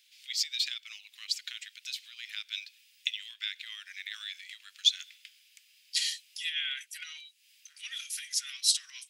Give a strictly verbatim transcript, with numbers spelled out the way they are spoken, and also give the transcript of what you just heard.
We see this happen all across the country, but this really happened in your backyard in an area that you represent. Yeah, you know, one of the things that I'll start off